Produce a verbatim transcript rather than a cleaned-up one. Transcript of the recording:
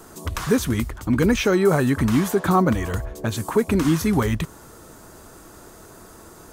This week, I'm going to show you how you can use the Combinator as a quick and easy way to